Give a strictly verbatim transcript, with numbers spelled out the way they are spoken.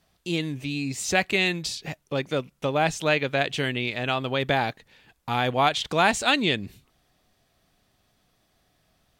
in the second, like the, the last leg of that journey and on the way back, I watched Glass Onion.